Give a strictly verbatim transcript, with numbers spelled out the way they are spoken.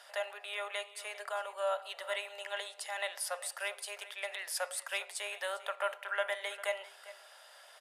Video like ചെയ്ത് കാണുക. ഇതുവരെയും നിങ്ങൾ ഈ ചാനൽ സബ്സ്ക്രൈബ് ചെയ്തിട്ടില്ലെങ്കിൽ സബ്സ്ക്രൈബ് ചെയ്ത് തൊട്ടടുത്തുള്ള ബെൽ ഐക്കൺ